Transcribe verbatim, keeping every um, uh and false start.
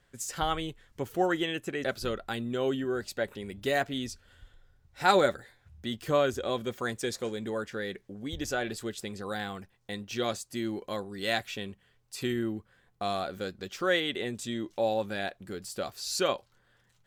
It's Tommy. Before we get into today's episode, I know you were expecting the Gappies. However, because of the Francisco Lindor trade, we decided to switch things around and just do a reaction to uh, the, the trade and to all that good stuff. So,